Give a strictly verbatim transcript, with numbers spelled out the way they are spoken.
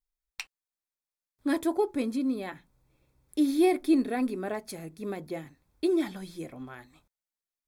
Ng'ato kopenji niya, iyier kind rangi marachar gi majan, inyalo yiero mane?